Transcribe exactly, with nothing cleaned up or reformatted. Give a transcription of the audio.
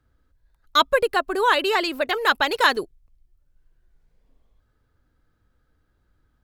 అప్పటికప్పుడు ఐడియాలు ఇవ్వటం నా పని కాదు.